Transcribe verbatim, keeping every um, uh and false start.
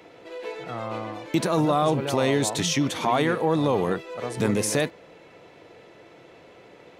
It allowed players to shoot higher or lower than the set